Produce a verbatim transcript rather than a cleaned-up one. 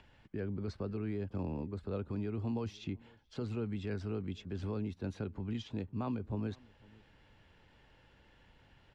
jakby gospodaruje tą gospodarką nieruchomości, co zrobić, jak zrobić, by zwolnić ten cel publiczny. Mamy pomysł.